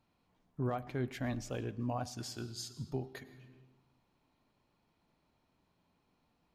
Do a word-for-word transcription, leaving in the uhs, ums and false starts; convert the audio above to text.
Reiko translated Mises's book.